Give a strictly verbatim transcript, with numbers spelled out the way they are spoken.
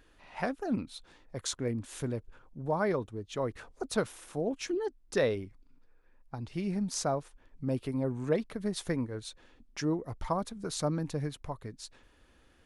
"Heavens!" exclaimed Philip, wild with joy. "What a fortunate day!" And he himself, making a rake of his fingers, drew a part of the sum into his pockets.